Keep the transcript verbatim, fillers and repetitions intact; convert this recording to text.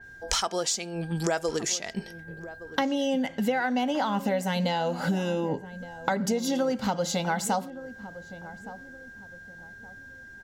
publishing revolution? I mean, there are many authors I know who are digitally publishing, are self